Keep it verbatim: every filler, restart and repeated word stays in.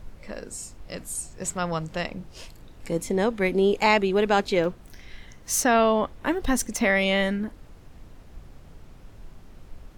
because it's it's my one thing. Good to know, Brittany. Abby, what about you? So I'm a pescatarian.